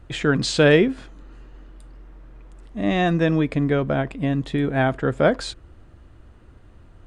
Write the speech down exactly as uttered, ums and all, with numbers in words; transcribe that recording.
Be sure and save. And then we can go back into After Effects.